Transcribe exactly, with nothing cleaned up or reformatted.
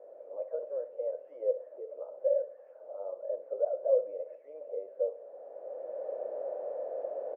My customers can't see it, it's not there. Um, and so that, that would be an extreme case of